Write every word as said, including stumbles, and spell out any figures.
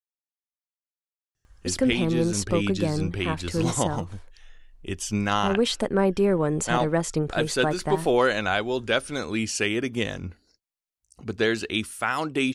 His companion spoke again, half to himself. It's not. I wish that my dear ones now, had a resting place like that. I've said this that. before, and I will definitely say it again. But there's a foundation